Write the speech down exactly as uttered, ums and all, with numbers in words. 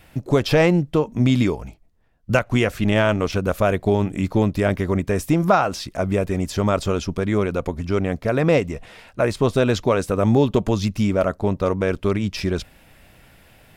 cinquecento milioni. Da qui a fine anno c'è da fare con i conti anche con i test invalsi, avviati a inizio marzo alle superiori e da pochi giorni anche alle medie. La risposta delle scuole è stata molto positiva, racconta Roberto Ricci,